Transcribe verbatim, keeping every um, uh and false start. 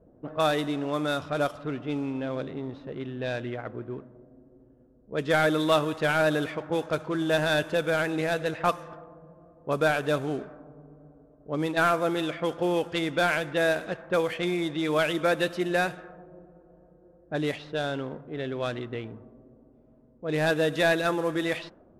قائل وما خلقت الجن والإنس إلا ليعبدون. وجعل الله تعالى الحقوق كلها تبعا لهذا الحق وبعده. ومن أعظم الحقوق بعد التوحيد وعبادة الله الإحسان إلى الوالدين، ولهذا جاء الأمر بالإحسان